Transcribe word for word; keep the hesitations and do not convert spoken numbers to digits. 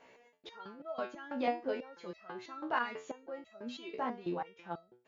承诺将严格要求厂商把相关程序办理完成。